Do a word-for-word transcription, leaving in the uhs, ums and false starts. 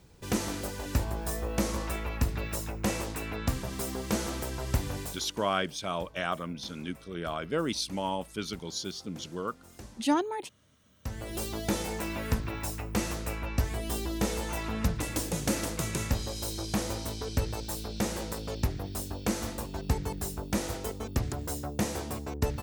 Describes how atoms and nuclei, very small physical systems, work. John Martini.